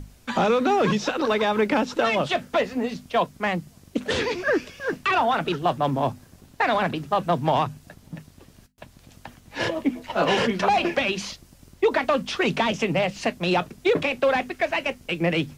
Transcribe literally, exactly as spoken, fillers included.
I don't know. He sounded like Abbott and Costello. Mind your business, joke man. I don't want to be loved no more. I don't want to be loved no more. Play bass. You got those three guys in there set me up. You can't do that because I get dignity.